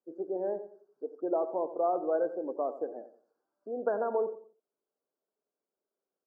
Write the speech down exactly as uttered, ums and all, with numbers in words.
हो चुके हैं, जबकि लाखों अफराद वायरस से मुतासर हैं। चीन पहला मुल्क